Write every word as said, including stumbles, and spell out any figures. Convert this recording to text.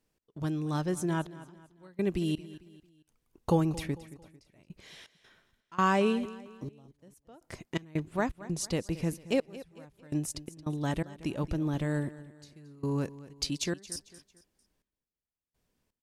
when love is not, we're going to be going through this book today. I love this book, and I referenced it because it was referenced in the letter, the open letter to the teachers